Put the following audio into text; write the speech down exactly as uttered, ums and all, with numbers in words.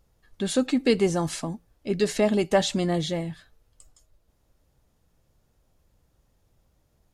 de s'occuper des enfants et de faire les tâches ménagères.